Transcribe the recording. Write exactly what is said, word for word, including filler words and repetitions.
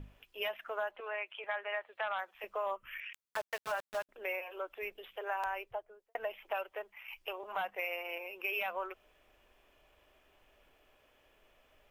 iazko datuekin alderatuta bantzeko atzeko datuak lotu dituztela aipatu dute, naiz eta urten egun bat gehiago